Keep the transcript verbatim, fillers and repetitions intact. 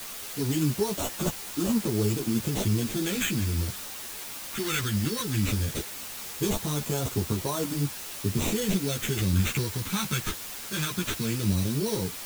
The reason for that isn't the way that we consume information anymore. For whatever your reason is, this podcast will provide you with a series of lectures on historical topics that help explain the modern world.